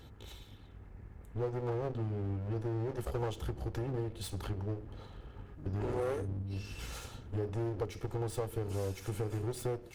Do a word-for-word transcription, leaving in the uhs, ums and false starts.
Il y a des moyens de. Il y a des, il y a des fromages très protéinés qui sont très bons. Il y a des, ouais. il y a des... Bah, tu peux commencer à faire. Tu peux faire des recettes.